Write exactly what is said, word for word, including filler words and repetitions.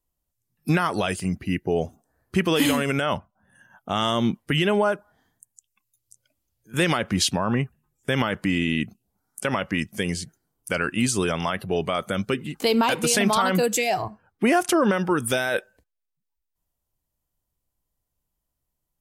not liking people, people that you don't even know. Um, but you know what? They might be smarmy. They might be, there might be things that are easily unlikable about them, but you, they might at the be same in a Monaco time, jail. We have to remember that